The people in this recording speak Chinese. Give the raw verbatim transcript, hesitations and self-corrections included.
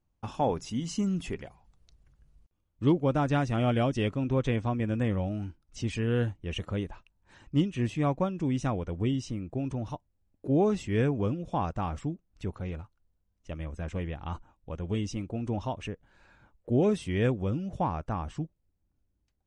好奇心去聊。如果大家想要了解更多这方面的内容，其实也是可以的。您只需要关注一下我的微信公众号国学文化大叔就可以了。下面我再说一遍啊，我的微信公众号是国学文化大叔。